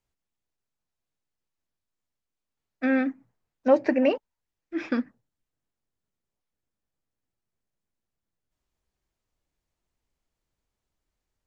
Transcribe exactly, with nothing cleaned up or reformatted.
امم نص جنيه.